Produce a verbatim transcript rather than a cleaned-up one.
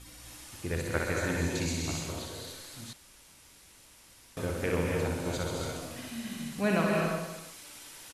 Y desgracias hay muchísimas cosas. Pero muchas cosas. Bueno.